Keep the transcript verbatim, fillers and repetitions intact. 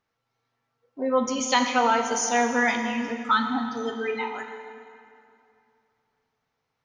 We will decentralize the server and use a content delivery network.